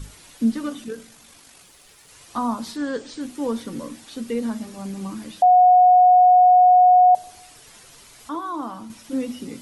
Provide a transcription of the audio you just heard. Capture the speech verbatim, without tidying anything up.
你这个是啊，是是做什么？是 data 相关的吗？还是？啊，思维体。